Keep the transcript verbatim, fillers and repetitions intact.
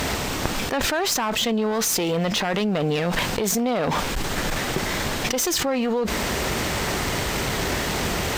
The first option you will see in the charting menu is New. This is where you will